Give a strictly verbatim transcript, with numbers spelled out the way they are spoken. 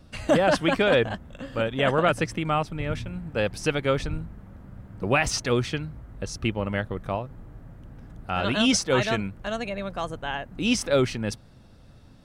Yes, we could. But, yeah, we're about sixteen miles from the ocean, the Pacific Ocean, the West Ocean, as people in America would call it. Uh, the East Ocean. I don't, I don't think anyone calls it that. The East Ocean is